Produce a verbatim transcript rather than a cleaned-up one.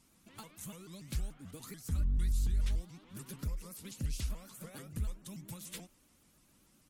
Abfall und Boden, doch ich halt mich hier oben. Bitte Gott, lass mich nicht schwach werden. Ein Blatt und Pastor.